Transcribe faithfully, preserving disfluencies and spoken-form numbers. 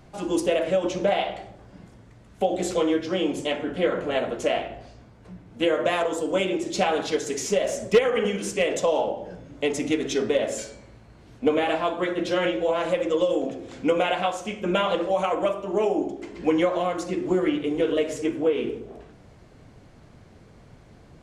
Obstacles that have held you back. Focus on your dreams and prepare a plan of attack. There are battles awaiting to challenge your success, daring you to stand tall and to give it your best. No matter how great the journey or how heavy the load, no matter how steep the mountain or how rough the road, when your arms get weary and your legs give way,